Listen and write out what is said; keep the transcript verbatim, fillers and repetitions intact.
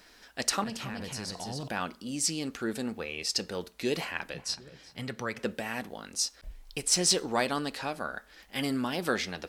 Atomic, Atomic Habits, Habits is all is about easy and proven ways to build good habits, habits and to break the bad ones. It says it right on the cover, and in my version of the